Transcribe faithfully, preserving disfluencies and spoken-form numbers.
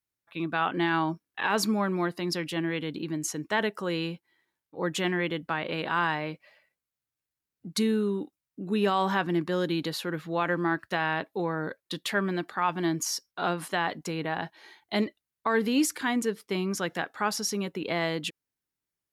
talking about now, as more and more things are generated even synthetically or generated by A I, do we all have an ability to sort of watermark that or determine the provenance of that data? And are these kinds of things like that processing at the edge,